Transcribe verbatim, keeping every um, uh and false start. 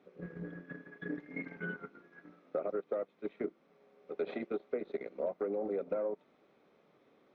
The hunter starts to shoot, but the sheep is facing him, offering only a narrow